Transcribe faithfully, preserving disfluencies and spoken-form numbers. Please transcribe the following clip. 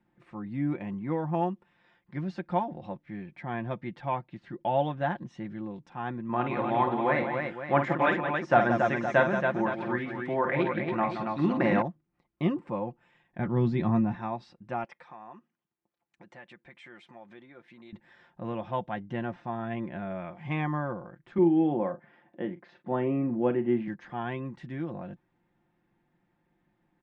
for you and your home, give us a call. We'll help you try and help you talk you through all of that and save you a little time and money along the way. one eight eight eight, seven six seven, four three four eight. You can also email info at rosie on the house dot com. Attach a picture or a small video if you need a little help identifying a hammer or a tool, or explain what it is you're trying to do. A lot of